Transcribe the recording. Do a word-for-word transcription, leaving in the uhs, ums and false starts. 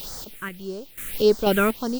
আদিয়ে এই প্ৰদৰ্শনীত